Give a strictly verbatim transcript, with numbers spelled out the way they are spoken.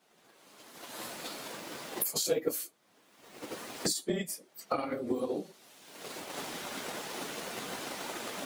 For sake of speed, I will